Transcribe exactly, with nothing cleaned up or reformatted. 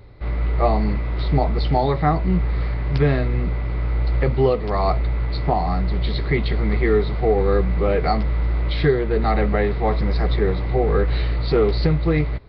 um, small, the smaller fountain, then a Bloodrot spawns, which is a creature from the Heroes of Horror, but I'm sure that not everybody who's watching this has Heroes of Horror. So simply